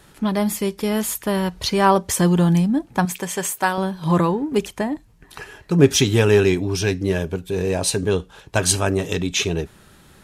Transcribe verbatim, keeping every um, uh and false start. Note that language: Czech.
V Mladém světě jste přijal pseudonym, tam jste se stal Horou, vidíte? To mi přidělili úředně, protože já jsem byl takzvaně edičně